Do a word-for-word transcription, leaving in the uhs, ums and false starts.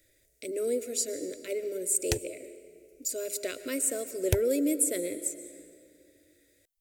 And knowing for certain I didn't want to stay there. So I've stopped myself literally mid-sentence